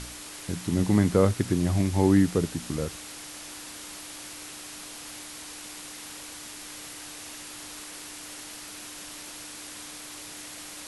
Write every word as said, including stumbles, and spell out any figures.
Eh, Tú me comentabas que tenías un hobby particular.